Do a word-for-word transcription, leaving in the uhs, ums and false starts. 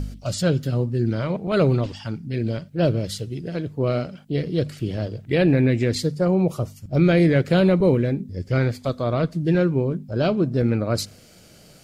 غسلته بالماء ولو نضحا بالماء لا بأس بذلك ويكفي هذا، لأن نجاسته مخففة. أما إذا كان بولا، إذا كانت قطرات من البول فلا بد من غسل.